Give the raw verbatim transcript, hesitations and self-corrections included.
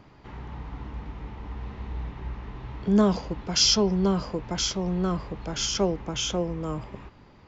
нахуй пошел нахуй пошел нахуй пошел пошел нахуй